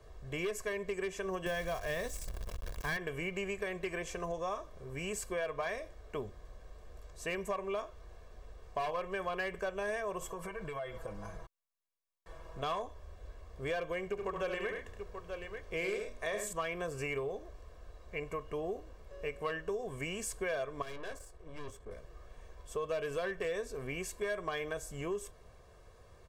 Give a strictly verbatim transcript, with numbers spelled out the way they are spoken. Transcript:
ds का integration हो जाएगा s एंड v dv का इंटीग्रेशन होगा v square by two. Same formula, power में वन ऐड करना है और उसको फिर डिवाइड करना है। Now we are going to put the limit to put the limit a s minus zero into two equal to v square minus u square. So the result is v square minus u